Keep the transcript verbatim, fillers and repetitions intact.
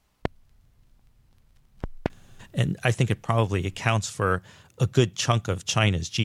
And I think it probably accounts for a good chunk of China's G